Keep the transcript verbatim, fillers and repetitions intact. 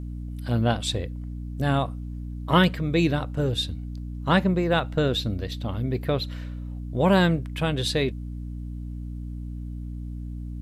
And that's it. Now, I can be that person. I can be that person this time, because what I'm trying to say